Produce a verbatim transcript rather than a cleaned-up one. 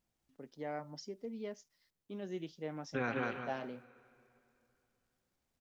porque ya vamos siete días y nos dirigiremos en Italia.